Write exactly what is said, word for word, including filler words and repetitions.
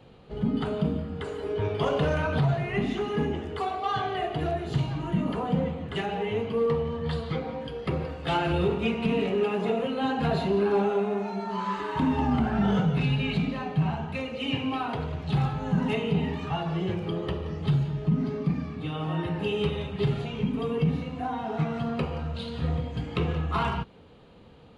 নজর লাগাস না তিরিশ টাকা কেজি মাছ ছাপুতেই খাবে গো জল দিয়ে বেশি করিস না।